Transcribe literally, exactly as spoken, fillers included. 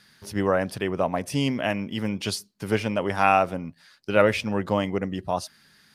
to be where I am today without my team, and even just the vision that we have and the direction we're going wouldn't be possible